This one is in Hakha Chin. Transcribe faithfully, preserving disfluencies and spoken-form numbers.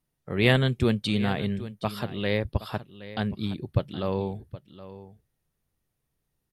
Rian an ṭuan ṭih nain pakhat le pakhat an i upat lo.